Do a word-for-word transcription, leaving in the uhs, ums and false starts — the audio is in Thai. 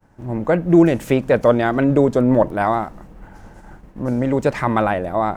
ผมก็ดู Netflix แต่ตอนนี้มันดูจนหมดแล้วอ่ะมันไม่รู้จะทำอะไรแล้วอ่ะ